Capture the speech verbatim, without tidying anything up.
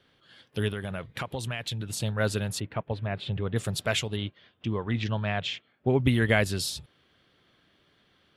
They're either going to couples match into the same residency, couples match into a different specialty, do a regional match. What would be your guys'